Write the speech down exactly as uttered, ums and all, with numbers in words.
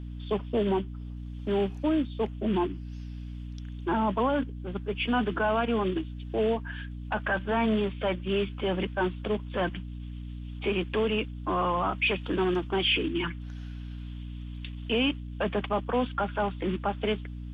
Сухумом и Уфой, Сухумом, была заключена договоренность о оказании содействия в реконструкции территорий общественного назначения. И этот вопрос касался непосредственно